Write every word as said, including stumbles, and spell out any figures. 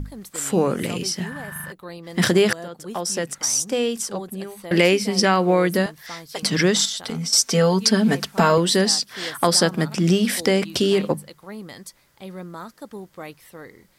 voorlezen. Een gedicht dat als het steeds opnieuw gelezen zou worden, met rust en stilte, met pauzes, als het met liefde keer op